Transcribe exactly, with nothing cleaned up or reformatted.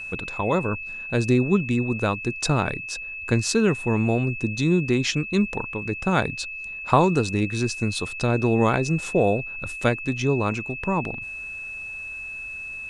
however, as they would be without the tides. Consider for a moment the denudation import of the tides. How does the existence of tidal rise and fall affect the geological problem?